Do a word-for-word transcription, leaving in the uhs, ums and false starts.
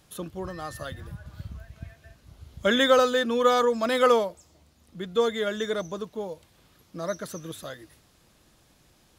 ಸಂಪೂರ್ಣ ನಾಶ ಆಗಿದೆ. ಹಳ್ಳಿಗಳಲ್ಲಿ ನೂರಾರು ಮನೆಗಳು ಬಿದ್ದೋಗಿ ಹಳ್ಳಿಗರ ಬದುಕು ನರಕ ಸದೃಶ ಆಗಿದೆ.